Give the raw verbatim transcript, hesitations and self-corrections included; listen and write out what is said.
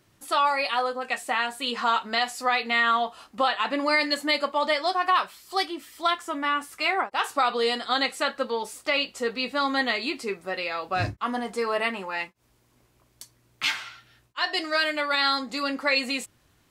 Sorry, I look like a sassy hot mess right now, but I've been wearing this makeup all day. Look, I got flaky flecks of mascara. That's probably an unacceptable state to be filming a YouTube video, but I'm gonna do it anyway. I've been running around doing crazy